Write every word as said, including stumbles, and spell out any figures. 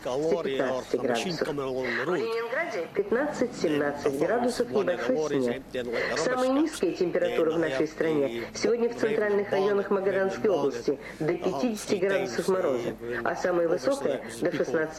пятнадцать градусов. В Ленинграде пятнадцать-семнадцать градусов, небольшой снег. Самая низкая температура в нашей стране сегодня в центральных районах Магаданской области до пятидесяти градусов мороза, а самая высокая до шестнадцати